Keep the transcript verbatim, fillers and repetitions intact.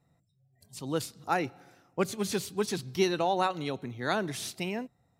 So listen, I let's, let's just let's just get it all out in the open here. I understand